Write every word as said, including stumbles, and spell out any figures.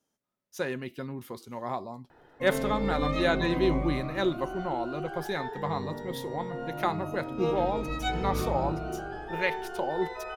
säger Mikael Nordfors i Norra Halland. Efter anmälan begärde I V O in elva journaler där patienter behandlats med Ozon. Det kan ha skett oralt, nasalt, rektalt